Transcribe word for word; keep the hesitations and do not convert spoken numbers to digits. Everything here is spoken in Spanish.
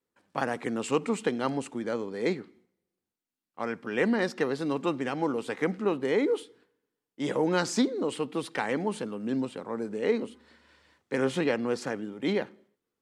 para que nosotros tengamos cuidado de ello. Ahora, el problema es que a veces nosotros miramos los ejemplos de ellos y aún así nosotros caemos en los mismos errores de ellos. Pero eso ya no es sabiduría.